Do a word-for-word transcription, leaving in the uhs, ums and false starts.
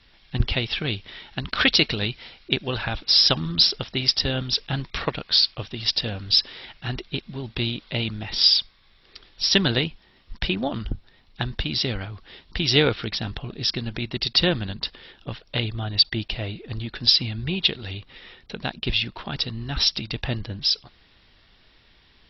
and K three, and critically it will have sums of these terms and products of these terms, and it will be a mess. Similarly, P one and P zero. P zero, for example, is going to be the determinant of A minus B K, and you can see immediately that that gives you quite a nasty dependence.